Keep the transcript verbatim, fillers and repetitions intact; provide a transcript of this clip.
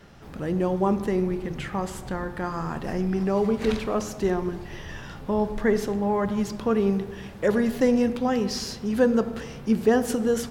But I know one thing, we can trust our God. I know we can trust him. And, oh, praise the Lord, he's putting everything in place. Even the events of this